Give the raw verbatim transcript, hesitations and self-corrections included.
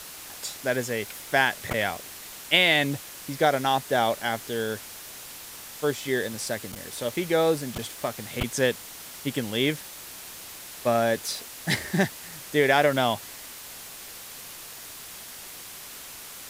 That is a fat payout. And he's got an opt-out after first year and the second year. So if he goes and just fucking hates it, he can leave. But, dude, I don't know.